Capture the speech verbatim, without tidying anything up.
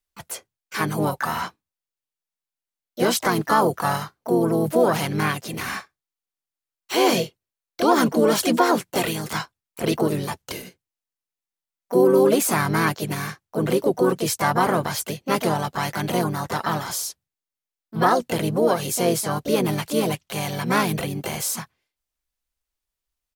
Hän huokaa. Jostain kaukaa kuuluu vuohen määkinää. Hei, tuohan kuulosti Valtterilta, Riku yllättyy. Kuuluu lisää määkinää, kun Riku kurkistaa varovasti näköalapaikan reunalta alas. Valtteri vuohi seisoo pienellä kielekkeellä mäen rinteessä